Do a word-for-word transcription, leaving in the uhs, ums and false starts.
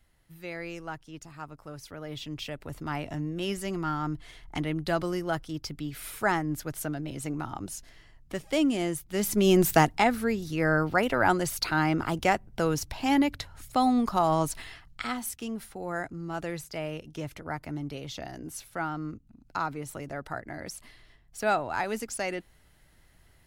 very lucky to have a close relationship with my amazing mom, and I'm doubly lucky to be friends with some amazing moms. The thing is, this means that every year, right around this time, I get those panicked phone calls asking for Mother's Day gift recommendations from, obviously, their partners. So I was excited